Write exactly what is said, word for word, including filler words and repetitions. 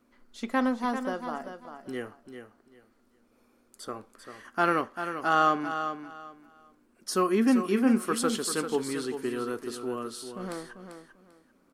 She kind of she has, kind that, of has vibe. that vibe. Yeah, yeah, yeah. So, so I don't know. I don't know. Um, um, so even so even, even for even such a for simple such music, simple music video that this was, mm-hmm, mm-hmm.